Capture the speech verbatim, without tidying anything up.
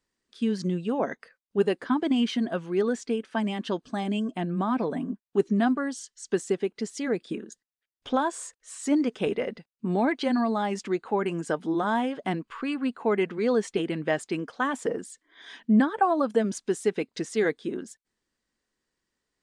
Hughes New York, with a combination of real estate financial planning and modeling with numbers specific to Syracuse, plus syndicated, more generalized recordings of live and pre-recorded real estate investing classes, not all of them specific to Syracuse.